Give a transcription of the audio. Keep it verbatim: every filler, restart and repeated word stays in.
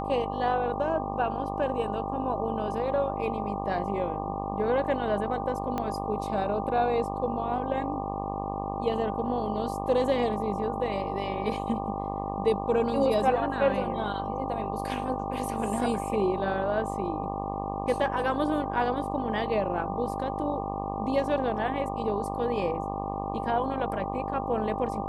que la verdad vamos perdiendo como uno cero en imitación. Yo creo que nos hace falta es como escuchar otra vez cómo hablan y hacer como unos tres ejercicios de, de, de pronunciación. Y buscar más personajes y también buscar más personajes. Sí, sí, la verdad sí. ¿Qué tal? Hagamos, un, hagamos como una guerra. Busca tú diez personajes y yo busco diez. Y cada uno lo practica, ponle por cinco